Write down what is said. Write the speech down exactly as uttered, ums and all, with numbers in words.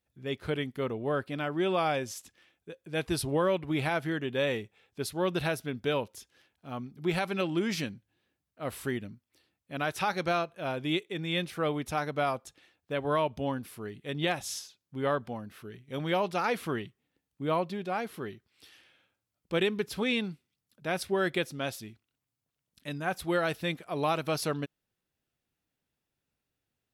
they couldn't go to work. And I realized th- that this world we have here today, this world that has been built, um, we have an illusion of freedom. And I talk about, uh, the in the intro, we talk about that we're all born free. And yes, we are born free. And we all die free. We all do die free. But in between, that's where it gets messy. And that's where I think a lot of us are